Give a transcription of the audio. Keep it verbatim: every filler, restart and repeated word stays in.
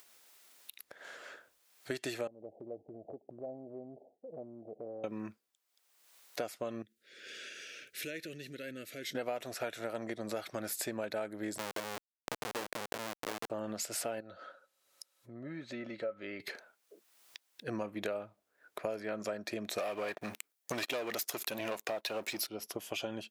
Wichtig war mir, dass wir gleich diesen Schritt gegangen sind und ähm, dass man vielleicht auch nicht mit einer falschen Erwartungshaltung herangeht und sagt, man ist zehnmal da gewesen, sondern es ist ein mühseliger Weg, immer wieder quasi an seinen Themen zu arbeiten. Und ich glaube, das trifft ja nicht nur auf Paartherapie zu, das trifft wahrscheinlich